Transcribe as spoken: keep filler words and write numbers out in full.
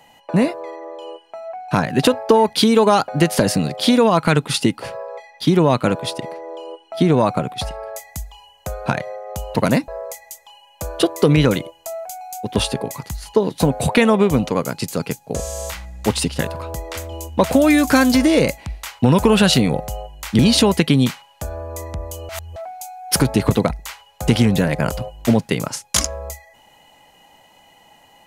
ね。はい。で、ちょっと黄色が出てたりするので、黄色は明るくしていく。黄色は明るくしていく。黄色は明るくしていく。はい。とかね。ちょっと緑落としていこうかと。すると、その苔の部分とかが実は結構落ちてきたりとか。まあ、こういう感じで、モノクロ写真を印象的に作っていくことができるんじゃないかなと思っています。